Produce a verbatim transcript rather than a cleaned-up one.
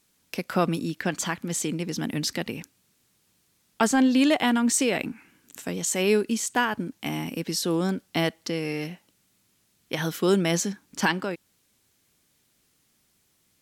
kan komme i kontakt med Cindy, hvis man ønsker det. Og så en lille annoncering, for jeg sagde jo i starten af episoden, at øh, jeg havde fået en masse tanker.